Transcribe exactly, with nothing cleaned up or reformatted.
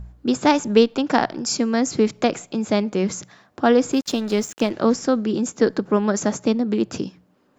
Besides baiting consumers with tax incentives, policy changes can also be instilled to promote sustainability.